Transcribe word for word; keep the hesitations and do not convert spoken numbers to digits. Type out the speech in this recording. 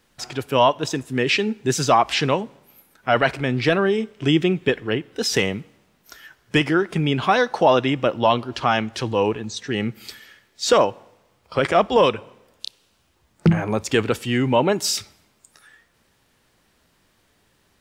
Ask you to fill out this information. This is optional. I recommend generally leaving bitrate the same. Bigger can mean higher quality, but longer time to load and stream. So, click upload. And let's give it a few moments.